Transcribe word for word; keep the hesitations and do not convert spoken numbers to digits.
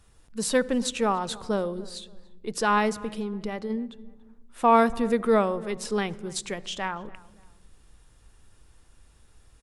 The serpent's jaws closed, its eyes became deadened. Far through the grove its length was stretched out.